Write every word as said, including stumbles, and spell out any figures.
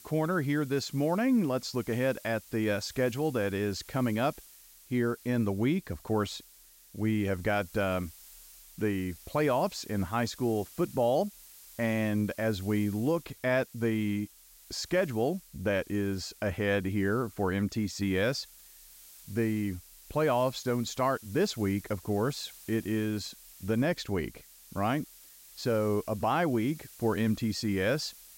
corner here this morning. Let's look ahead at the uh, schedule that is coming up here in the week. Of course, we have got um, the playoffs in high school football. And as we look at the schedule that is ahead here for M T C S, the playoffs don't start this week, of course. It is the next week, right? So a bye week for M T C S